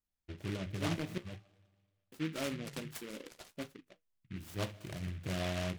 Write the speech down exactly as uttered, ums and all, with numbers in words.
وكلها كده المفروض أول ما كنت تحتفل بالظبط. يعني انت